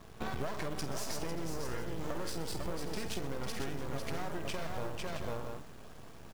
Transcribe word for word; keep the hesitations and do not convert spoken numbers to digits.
Welcome to the Sustaining Word, a listener-supported teaching ministry of Calvary Chapel, Chapel.